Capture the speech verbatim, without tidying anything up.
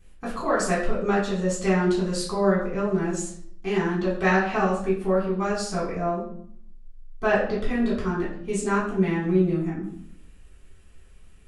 Of course, I put much of this down to the score of illness and of bad health before he was so ill. But depend upon it, he's not the man we knew him.